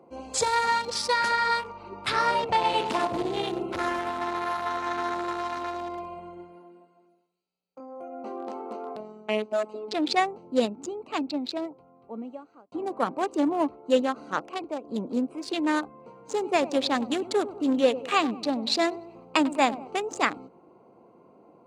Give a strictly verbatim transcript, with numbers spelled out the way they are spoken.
真善台北调频台。耳听正声，眼睛看正声。我们有好听的广播节目，也有好看的影音资讯呢。现在就上 YouTube 订阅看正声，按赞分享。